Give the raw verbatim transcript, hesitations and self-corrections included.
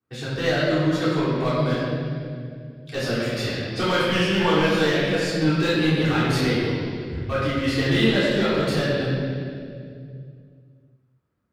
Altså, det er, at du husker at få en bånd med. Altså, inficere. Så må jeg spise lige måde med, så jeg kan smide den ind i regnskabet. Og de, vi skal lige have styr på tallene.